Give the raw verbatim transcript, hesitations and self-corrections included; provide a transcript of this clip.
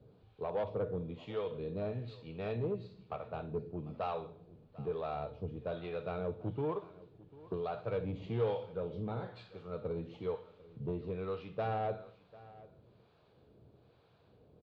la vostra condició de nens i nenes, per tant de puntal de la societat lleidatana del futur, la tradició dels mags, que és una tradició de generositat,